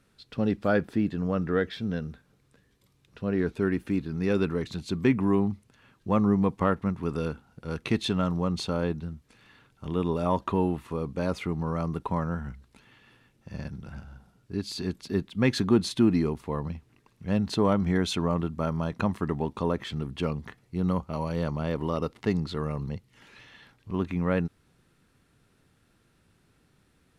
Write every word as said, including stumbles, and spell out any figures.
It's twenty-five feet in one direction and twenty or thirty feet in the other direction. It's a big room, one-room apartment with a, a kitchen on one side and a little alcove uh, bathroom around the corner. And uh, it's, it's, it makes a good studio for me. And so I'm here surrounded by my comfortable collection of junk. You know how I am. I have a lot of things around me. Looking right